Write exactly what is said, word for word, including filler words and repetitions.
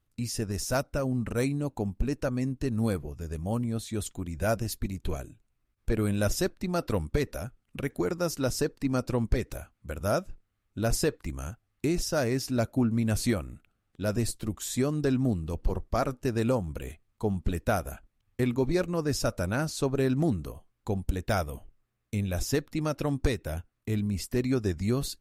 y se desata un reino completamente nuevo de demonios y oscuridad espiritual. Pero en la séptima trompeta, recuerdas la séptima trompeta, ¿verdad? La séptima, esa es la culminación, la destrucción del mundo por parte del hombre, completada. El gobierno de Satanás sobre el mundo, completado. En la séptima trompeta, el misterio de Dios